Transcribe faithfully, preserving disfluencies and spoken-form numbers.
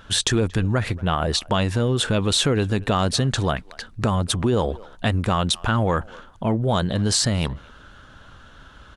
to have been recognized by those who have asserted that God's intellect, God's will, and God's power are one and the same.